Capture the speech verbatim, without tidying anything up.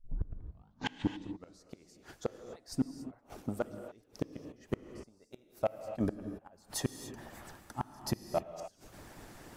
in most cases. So X number visually, you should be able to see that eight thousand can be written as two, as two bytes.